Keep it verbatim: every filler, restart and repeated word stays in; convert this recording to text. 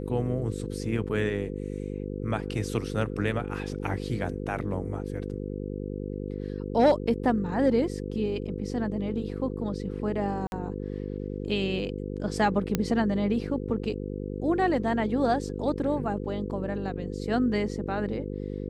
cómo un subsidio puede, más que solucionar el problema, agigantarlo aún más, ¿cierto? O estas madres que empiezan a tener hijos como si fuera... Eh, o sea, porque empiezan a tener hijos porque una les dan ayudas, otro va, pueden cobrar la pensión de ese padre